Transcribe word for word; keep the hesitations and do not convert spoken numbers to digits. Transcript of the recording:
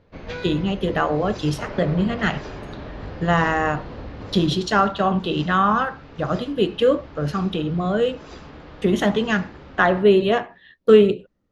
Chị ngay từ đầu chị xác định như thế này, là chị sẽ cho con chị nó giỏi tiếng Việt trước, rồi xong chị mới chuyển sang tiếng Anh. Tại vì á, tùy